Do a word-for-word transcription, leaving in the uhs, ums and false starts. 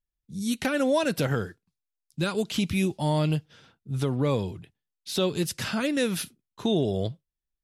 you kind of want it to hurt. That will keep you on the road. So it's kind of cool